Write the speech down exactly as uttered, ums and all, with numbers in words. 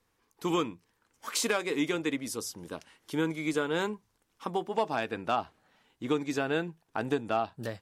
두 분 확실하게 의견 대립이 있었습니다. 김현기 기자는 한번 뽑아봐야 된다. 이건 기자는 안 된다. 네.